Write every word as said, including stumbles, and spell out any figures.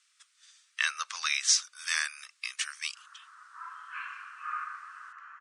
and the police then intervened.